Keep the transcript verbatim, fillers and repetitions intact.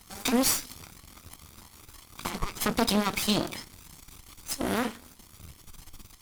Thanks for picking up here. Sir?